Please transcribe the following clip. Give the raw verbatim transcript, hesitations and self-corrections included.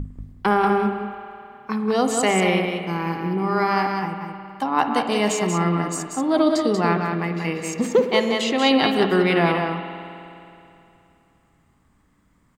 Um, I will say that, Nora, I thought the A S M R was a little too loud for my taste, and the chewing of the burrito